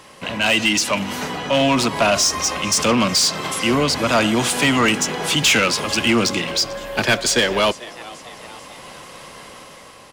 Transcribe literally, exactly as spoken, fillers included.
And I Ds from all the past installments of Heroes, what are your favorite features of the Heroes games? I'd have to say, well,